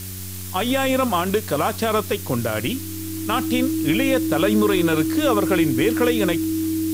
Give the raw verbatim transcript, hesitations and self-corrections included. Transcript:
ஐயாயிரம் ஆண்டு கலாச்சாரத்தை கொண்டாடி நாட்டின் இளைய தலைமுறையினருக்கு அவர்களின் வேர்களை இணை